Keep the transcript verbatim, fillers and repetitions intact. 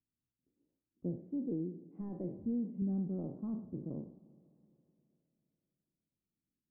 The city has a huge number of hospitals.